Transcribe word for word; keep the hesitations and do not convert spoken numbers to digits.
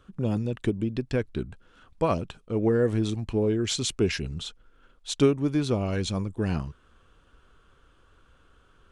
none that could be detected, but, aware of his employer's suspicions, stood with his eyes on the ground.